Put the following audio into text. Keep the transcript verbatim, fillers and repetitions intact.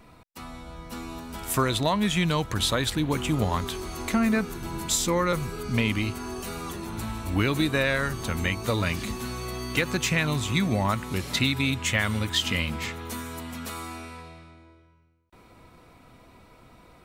For as long as you know precisely what you want, kinda, sorta, maybe, we'll be there to make the link. Get the channels you want with T V Channel Exchange.